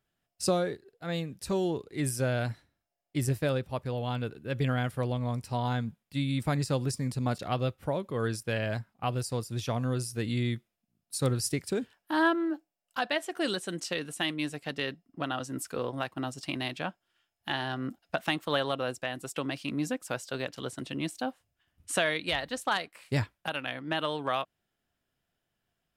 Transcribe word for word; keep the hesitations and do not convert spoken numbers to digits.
So, I mean, Tool is a, is a fairly popular one. They've been around for a long, long time. Do you find yourself listening to much other prog, or is there other sorts of genres that you sort of stick to? Um, I basically listen to the same music I did when I was in school, like when I was a teenager. Um, but thankfully, a lot of those bands are still making music, so I still get to listen to new stuff. So, yeah, just like, yeah. I don't know, metal, rock.